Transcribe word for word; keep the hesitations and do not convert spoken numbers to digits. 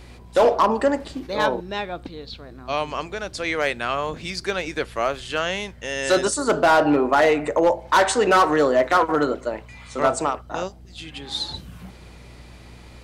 Don't. I'm gonna keep. They have oh. Mega Pierce right now. Um, I'm gonna tell you right now. He's gonna either Frost Giant and. So this is a bad move. I well, actually, not really. I got rid of the thing, so Bro, that's not bad. How did you just?